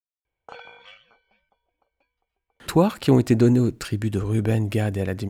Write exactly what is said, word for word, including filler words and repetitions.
qui ont été donnés aux tribus de Ruben, Gad et à la